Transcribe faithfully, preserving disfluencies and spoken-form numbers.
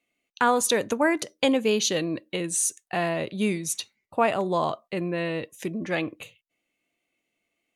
Alistair, the word innovation is uh, used quite a lot in the food and drink